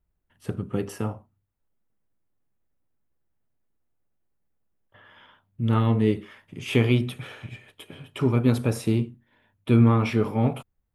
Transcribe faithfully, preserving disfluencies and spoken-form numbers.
Ça peut pas être ça. Non, mais chérie, t- t- tout va bien se passer. Demain, je rentre.